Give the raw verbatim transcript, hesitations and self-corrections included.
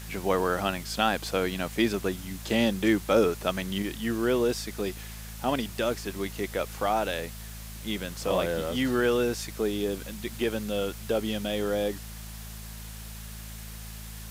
of where we're hunting snipe. So, you know, feasibly you can do both. I mean, you you realistically, how many ducks did we kick up Friday even? So, oh, like, yeah, you realistically, given the W M A reg,